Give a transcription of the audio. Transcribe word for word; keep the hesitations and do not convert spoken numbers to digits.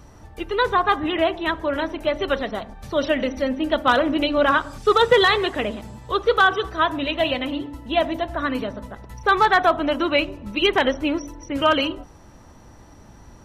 इतना ज्यादा भीड़ है कि यहाँ कोरोना से कैसे बचा जाए। सोशल डिस्टेंसिंग का पालन भी नहीं हो रहा। सुबह से लाइन में खड़े हैं, उसके बावजूद खाद मिलेगा या नहीं ये अभी तक कहा नहीं जा सकता। संवाददाता Upendra Dubey, V S R S news, Singrauli.